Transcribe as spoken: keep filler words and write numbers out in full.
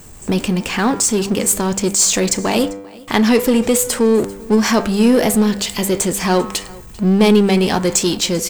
make an account so you can get started straight away. And hopefully this tool will help you as much as it has helped many, many other teachers